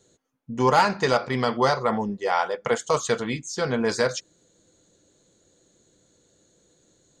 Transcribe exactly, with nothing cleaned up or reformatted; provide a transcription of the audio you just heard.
Durante la Prima guerra mondiale prestò servizio nell'esercito